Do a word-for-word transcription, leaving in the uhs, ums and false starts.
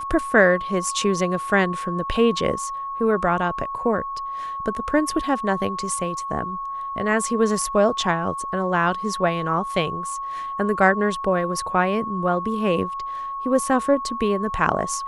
preferred his choosing a friend from the pages who were brought up at court, but the prince would have nothing to say to them, and as he was a spoilt child and allowed his way in all things, and the gardener's boy was quiet and well behaved, he was suffered to be in the palace,